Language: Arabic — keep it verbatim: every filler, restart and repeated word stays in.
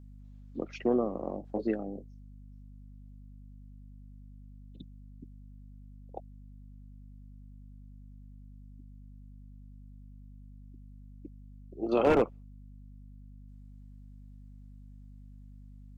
برشلونة فظيعة يعني. ظاهرة.